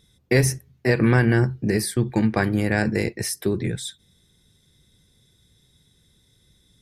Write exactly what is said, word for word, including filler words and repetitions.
Es hermana de su compañera de estudios.